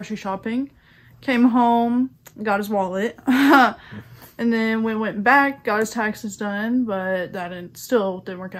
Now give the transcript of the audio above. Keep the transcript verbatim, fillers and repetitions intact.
grocery shopping, came home, got his wallet, and then we went back, got his taxes done, but that didn't, still didn't work out.